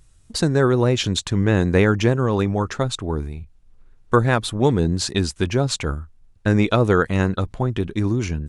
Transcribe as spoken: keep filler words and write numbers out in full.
In their relations to men they are generally more trustworthy. Perhaps woman's is the juster, and the other an appointed illusion.